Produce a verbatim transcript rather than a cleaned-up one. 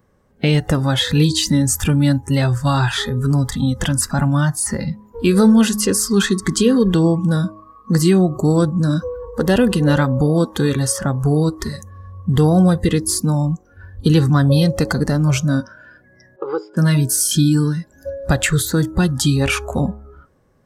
Это ваш личный инструмент для вашей внутренней трансформации, и вы можете слушать где удобно, где угодно, по дороге на работу или с работы, дома перед сном, или в моменты, когда нужно восстановить силы, почувствовать поддержку.